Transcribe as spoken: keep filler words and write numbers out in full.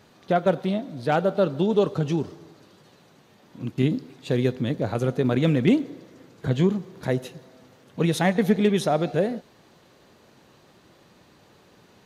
क्या करती हैं? ज़्यादातर दूध और खजूर। उनकी शरीयत में कि हज़रत मरियम ने भी खजूर खाई थी, और ये साइंटिफिकली भी साबित है